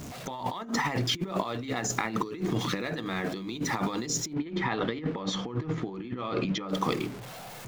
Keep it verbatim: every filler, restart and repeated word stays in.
با آن ترکیب عالی از الگوریتم و خرد مردمی توانستیم یک حلقه بازخورد فوری را ایجاد کنیم.